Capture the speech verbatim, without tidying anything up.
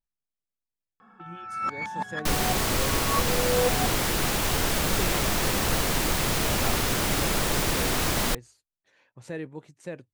Isso, essa série. Uma série boa que disseram